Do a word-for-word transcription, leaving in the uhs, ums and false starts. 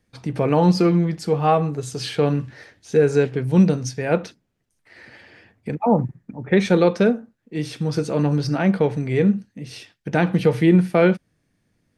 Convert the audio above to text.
die Balance irgendwie zu haben, das ist schon sehr, sehr bewundernswert. Genau. Okay, Charlotte, ich muss jetzt auch noch ein bisschen einkaufen gehen. Ich bedanke mich auf jeden Fall